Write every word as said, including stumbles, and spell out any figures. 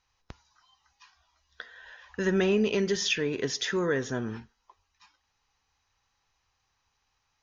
The main industry is tourism.